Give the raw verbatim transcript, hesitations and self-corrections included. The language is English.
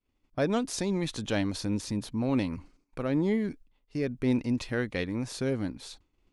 I had not seen Mister Jameson since morning, but I knew he had been interrogating the servants.